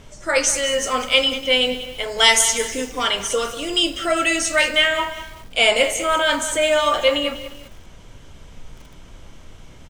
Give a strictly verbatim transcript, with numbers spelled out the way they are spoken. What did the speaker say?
prices on anything unless you're couponing. So if you need produce right now and it's not on sale at any of